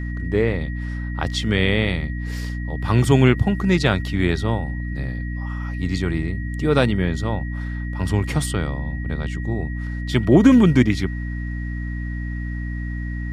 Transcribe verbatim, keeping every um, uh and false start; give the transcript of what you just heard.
근데 아침에 어, 방송을 펑크내지 않기 위해서 네, 막 이리저리 뛰어다니면서 방송을 켰어요. 그래가지고 지금 모든 분들이 지금